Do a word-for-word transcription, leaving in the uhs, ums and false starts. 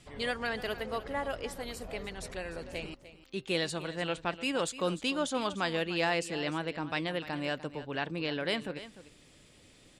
Yo normalmente lo tengo claro, este año es el que menos claro lo tengo. ¿Y qué les ofrecen los partidos? Contigo somos mayoría es el lema de campaña del candidato popular Miguel Lorenzo.